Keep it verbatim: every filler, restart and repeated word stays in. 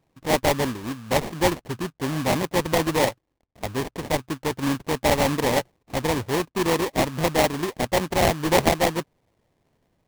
ಕೋಟಾದಲ್ಲಿ ಬಸ್ಗಳ ಸ್ಥಿತಿ ತುಂಬಾನೇ ಕೆಟ್ಟದಾಗಿದೆ. ಅದೆಷ್ಟು ಸರ್ತಿ ಕೆಟ್ಟು ನಿಂತ್ಕೋತಾವೆ ಅಂದ್ರೆ ಅದ್ರಲ್ಲಿ ಹೋಗ್ತಿರೋರು ಅರ್ಧ ದಾರಿಲಿ ಅತಂತ್ರ ಆಗ್ಬಿಡೋ ಹಾಗಾಗುತ್ತೆ.